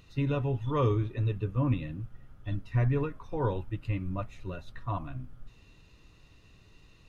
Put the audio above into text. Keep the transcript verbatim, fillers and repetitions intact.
Sea levels rose in the Devonian, and tabulate corals became much less common.